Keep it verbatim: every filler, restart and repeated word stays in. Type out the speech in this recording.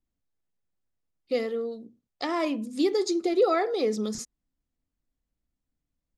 Quero, ai, vida de interior mesmo,